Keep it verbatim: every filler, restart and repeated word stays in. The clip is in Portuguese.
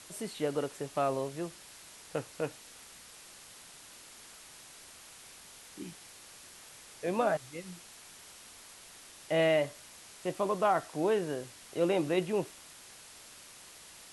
Assisti agora que você falou, viu? Eu imagino. É, você falou da coisa, eu lembrei de um